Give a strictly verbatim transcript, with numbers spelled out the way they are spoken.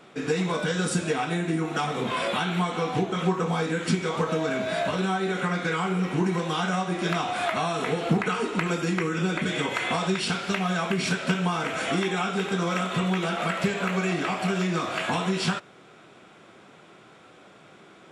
ദൈവ തേജസ്സിന്റെ അലയടി ഉണ്ടാകും. ആത്മാക്കൾ കൂട്ടം കൂട്ടമായി രക്ഷിക്കപ്പെട്ടവരും പതിനായിരക്കണക്കിന് ആളുകൾ കൂടി വന്ന് ആരാധിക്കുന്ന ആ കൂട്ടായ്മകളെ ദൈവം എഴുന്നേൽപ്പിക്കും. അതിശക്തമായ അഭിഷക്തന്മാർ ഈ രാജ്യത്തിന് ഒരറ്റം മുതൽ മറ്റേറ്റം വരെ യാത്ര ചെയ്ത അതിശക്ത